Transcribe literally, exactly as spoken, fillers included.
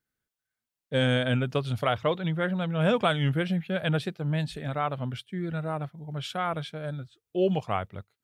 Uh, en dat is een vrij groot universum. Dan heb je nog een heel klein universumtje. En daar zitten mensen in raden van bestuur en raden van commissarissen. En het is onbegrijpelijk.